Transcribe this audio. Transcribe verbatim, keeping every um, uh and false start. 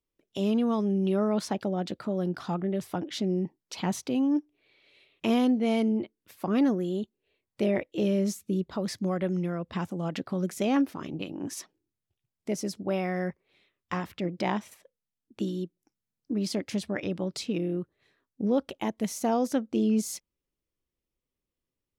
annual neuropsychological and cognitive function testing. And then finally, there is the postmortem neuropathological exam findings. This is where, after death, the researchers were able to look at the cells of these